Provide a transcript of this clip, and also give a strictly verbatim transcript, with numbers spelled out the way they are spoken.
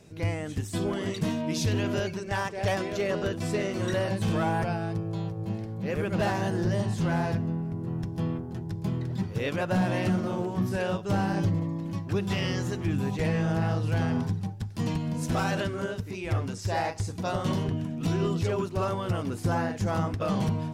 and to swing. You should have heard the knockdown jailbird sing. Let's rock, everybody, let's rock. Everybody on the wholesale block, we're dancing through the jailhouse rock. Spider Murphy on the saxophone, Little Joe was blowing on the slide trombone.